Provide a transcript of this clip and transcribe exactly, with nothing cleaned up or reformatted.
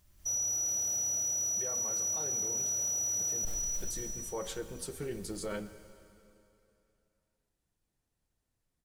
Wir haben also allen Grund, mit den erzielten Fortschritten zufrieden zu sein.